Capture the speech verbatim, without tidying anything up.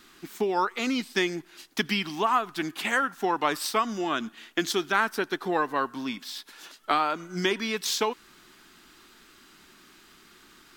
for anything to be loved and cared for by someone. And so that's at the core of our beliefs. Uh, maybe it's so